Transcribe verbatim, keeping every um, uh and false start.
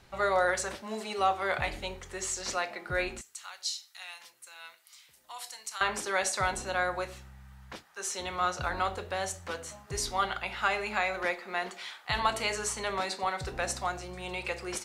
Or as a movie lover, I think this is like a great touch, and uh, oftentimes the restaurants that are with the cinemas are not the best, but this one I highly highly recommend. And Malteser Cinema is one of the best ones in Munich, at least